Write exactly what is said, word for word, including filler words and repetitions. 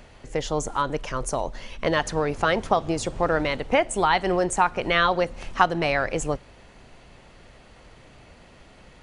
officials on the council. And that's where we find twelve News reporter Amanda Pitts live in Woonsocket now with how the mayor is looking.